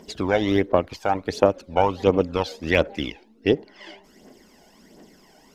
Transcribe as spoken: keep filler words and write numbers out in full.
तो भाई ये पाकिस्तान के साथ बहुत ज़बरदस्त ज्यादती है।